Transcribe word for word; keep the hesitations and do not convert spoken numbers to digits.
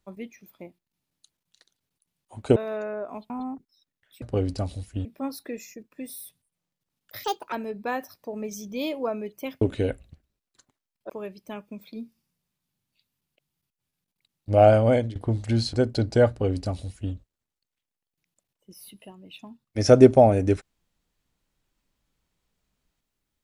En V, tu le ferais. Ok, Euh, enfin, tu, pour éviter un tu conflit. penses que je suis plus prête à me battre pour mes idées ou à me taire Ok. pour éviter un conflit? Bah ouais, du coup, plus peut-être te taire pour éviter un conflit. C'est super méchant. Mais ça dépend. Il y a des